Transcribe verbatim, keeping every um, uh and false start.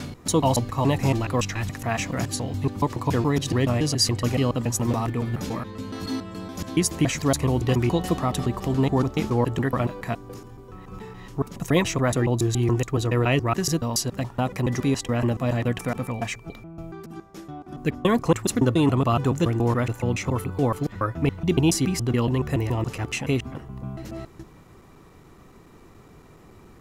So also connecting microstratic threshold axle incorporated radius intelligent against the body of the core. These thresholds can hold then be called for practically coordinate with the door to do the cut. The threshold threshold is used that was a very this is also that can be strengthened by either threshold. The current clip was the beam of the body of the door at the fold shore floor floor made the beneath the building depending on the caption.